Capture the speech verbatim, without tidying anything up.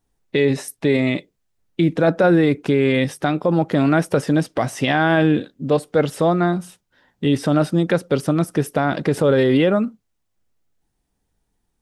Este, y trata de que están como que en una estación espacial, dos personas, y son las únicas personas que está, que sobrevivieron.